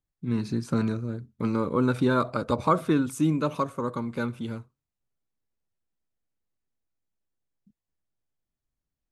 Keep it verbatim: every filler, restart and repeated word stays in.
ماشي ثانية. طيب قلنا قلنا فيها. طب حرف السين ده الحرف رقم كام فيها؟